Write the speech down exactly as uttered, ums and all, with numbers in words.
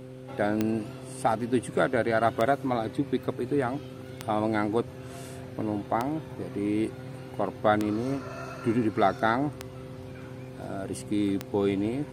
Dan saat itu juga dari arah barat melaju pickup itu yang uh, mengangkut penumpang. Jadi korban ini duduk di belakang uh, Rizky Boy ini.